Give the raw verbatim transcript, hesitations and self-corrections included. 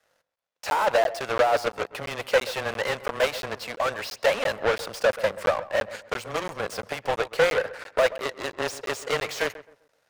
tie that to the rise of the communication and the information that you understand where some stuff came from. And there's movements and people that care. Like, it, it, it's, it's inextric-